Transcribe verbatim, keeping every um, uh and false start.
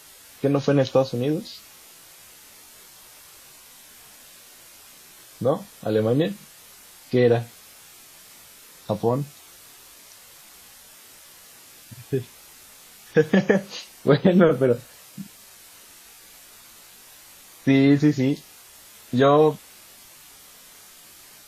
¿Qué no fue en Estados Unidos? ¿No? ¿Alemania? ¿Qué era? ¿Japón? Bueno, pero sí, sí, sí. Yo,